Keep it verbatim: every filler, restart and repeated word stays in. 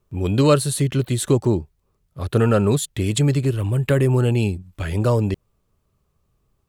ముందు వరుస సీట్లు తీసుకోకు. అతను నన్ను స్టేజి మీదికి రమ్మంటాడేమోనని భయంగా ఉంది.